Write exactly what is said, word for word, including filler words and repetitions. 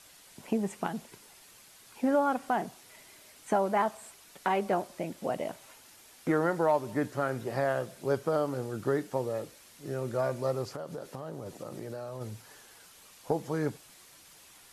He was fun. He was a lot of fun. So that's, I don't think, what if. You remember all the good times you had with them, and we're grateful that, you know, God let us have that time with them, you know, and hopefully if